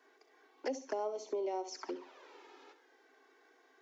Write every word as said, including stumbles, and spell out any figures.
Досталось Милявской.